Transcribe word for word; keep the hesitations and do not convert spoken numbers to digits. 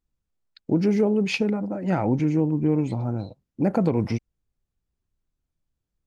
Ucuz yollu bir şeyler de ya ucuz yollu diyoruz da hani ne kadar ucuz?